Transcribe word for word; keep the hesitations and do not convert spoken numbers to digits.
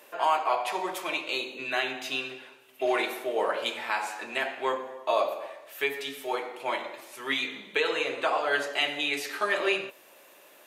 On October twenty-eighth, nineteen forty-four, he has a net worth of fifty-four point three billion dollars, and he is currently